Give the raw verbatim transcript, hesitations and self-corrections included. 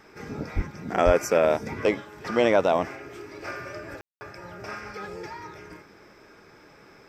Oh, that's, uh, they, Sabrina got that one.